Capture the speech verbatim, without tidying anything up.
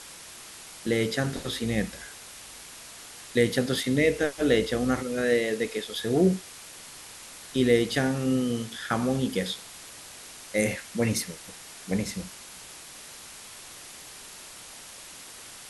le echan tocineta, le echan tocineta, le echan una rueda de, de queso cebú y le echan jamón y queso. Es buenísimo, buenísimo.